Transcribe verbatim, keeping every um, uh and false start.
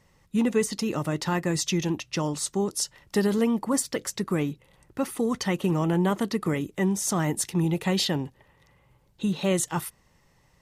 University of Otago student Joel Sports did a linguistics degree before taking on another degree in science communication. He has a